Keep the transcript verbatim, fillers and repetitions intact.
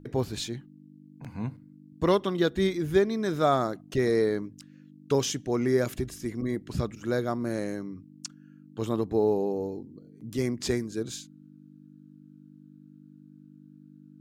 υπόθεση. Mm-hmm. Πρώτον, γιατί δεν είναι δα και τόσοι πολλοί αυτή τη στιγμή που θα τους λέγαμε, πώς να το πω, game changers.